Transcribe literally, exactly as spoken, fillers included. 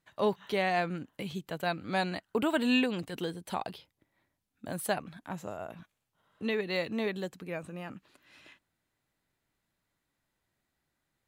Och eh, hittat den. Men, och då var det lugnt ett litet tag. Men sen, alltså... Nu är det, nu är det lite på gränsen igen.